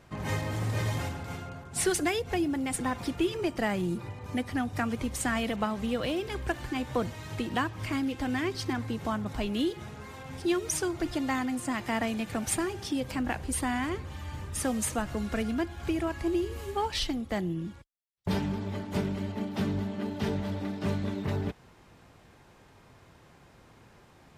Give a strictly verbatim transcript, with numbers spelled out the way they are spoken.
សួស្តីប្រិយមិត្តអ្នកស្ដាប់ជាទីមេត្រីនៅក្នុងកម្មវិធីផ្សាយរបស់ វី អូ เอ នៅព្រឹកថ្ងៃពុធទីដប់ខែមិថុនាឆ្នាំពីរពាន់ยี่สิบនេះខ្ញុំស៊ូបចិន្តានិងសហការីនៃក្រុមផ្សាយជាខេមរៈភិសាសូមស្វាគមន៍ប្រិយមិត្តពីរដ្ឋធានី Washington